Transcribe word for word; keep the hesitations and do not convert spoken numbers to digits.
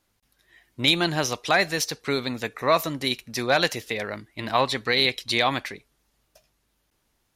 Niemann has applied this to proving the Grothendieck duality theorem in algebraic geometry.